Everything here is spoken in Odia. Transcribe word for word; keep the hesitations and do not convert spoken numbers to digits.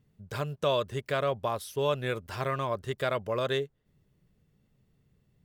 ସିଦ୍ଧାନ୍ତ ଅଧିକାର ବା ସ୍ୱ ନିର୍ଦ୍ଧାରଣ ଅଧିକାର ବଳରେ